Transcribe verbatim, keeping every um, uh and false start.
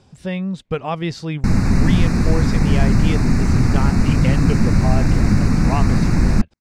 things, but obviously reinforcing the idea that this is not the end of the podcast. I promise you that.